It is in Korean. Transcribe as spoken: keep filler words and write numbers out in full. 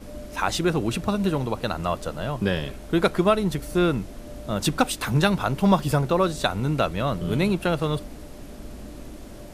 사십에서 오십 퍼센트 정도밖에 안 나왔잖아요. 네. 그러니까 그 말인 즉슨 어, 집값이 당장 반토막 이상 떨어지지 않는다면 음. 은행 입장에서는